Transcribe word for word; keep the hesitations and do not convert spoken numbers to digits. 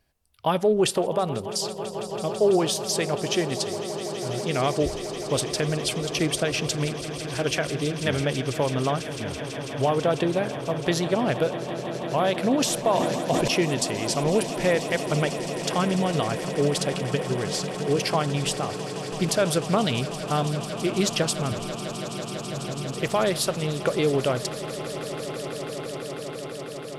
I've always thought abundance. I've always seen opportunity. Uh, you know, I walked, was it ten minutes from the tube station to meet, have a chat with you? Never met you before in my life. Why would I do that? I'm a busy guy, but I can always spot opportunities. I'm always prepared. I make time in my life, always taking a bit of a risk, always trying new stuff. In terms of money, um, it is just money. If I suddenly got ill or died